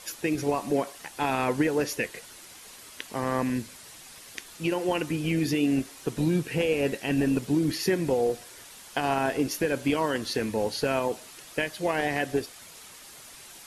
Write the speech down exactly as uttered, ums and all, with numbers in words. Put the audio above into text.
things a lot more uh, realistic. Um, you don't want to be using the blue pad and then the blue symbol uh, instead of the orange symbol. So that's why I had this